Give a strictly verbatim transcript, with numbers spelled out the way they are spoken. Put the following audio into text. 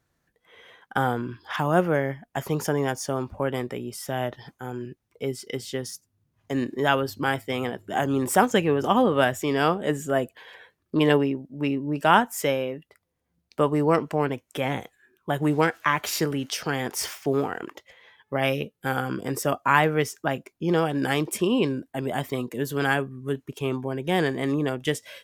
Um, however, I think something that's so important that you said um, is is just, and that was my thing. And I mean, it sounds like it was all of us. You know, it's like, you know, we we we got saved, but we weren't born again. Like we weren't actually transformed, right? Um, and so I was like, you know, at nineteen, I mean, I think it was when I w- became born again, and and you know, just